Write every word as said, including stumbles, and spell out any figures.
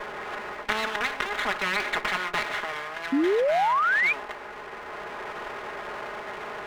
I'm waiting for Derek to come back from New Zealand.